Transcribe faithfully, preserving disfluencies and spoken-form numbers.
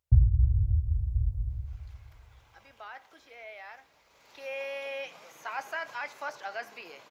अभी बात कुछ ये है यार कि साथ साथ आज फर्स्ट अगस्त भी है।